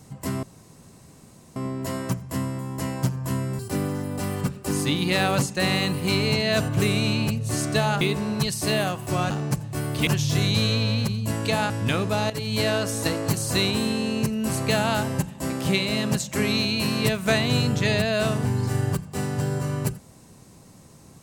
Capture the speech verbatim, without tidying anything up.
See how I stand here, please stop hitting yourself. What kid she got? Nobody else that you seen's got the chemistry of angels.